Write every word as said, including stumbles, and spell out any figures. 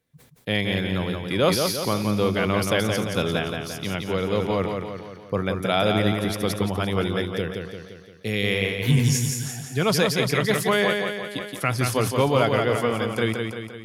en el noventa y dos, cuando ganó Silence of the Lambs. Y me acuerdo por, por la entrada de Billy Crystal como Hannibal Lecter. Eh, yo no sé, creo que fue Francis Ford Coppola, creo que fue una entrevista